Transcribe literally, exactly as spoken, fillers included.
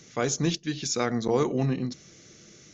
weiß nicht, wie ich es sagen soll, ohne ihn